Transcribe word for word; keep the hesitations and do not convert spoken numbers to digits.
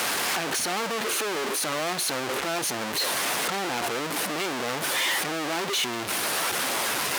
Exotic fruits are also present: pineapple, mango, and lychee.